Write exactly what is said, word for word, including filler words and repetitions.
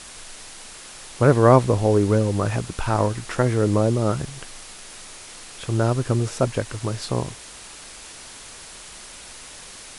Whatever of the Holy Realm I had the power to treasure in my mind shall now become the subject of my song.